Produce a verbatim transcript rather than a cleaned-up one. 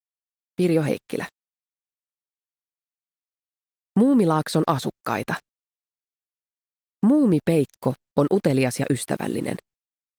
Pirjo Heikkilä. Muumilaakson asukkaita. Muumipeikko on utelias ja ystävällinen.